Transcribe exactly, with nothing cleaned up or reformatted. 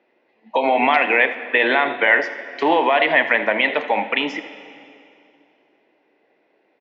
Como Margrave de Lampers, tuvo varios enfrentamientos con príncipes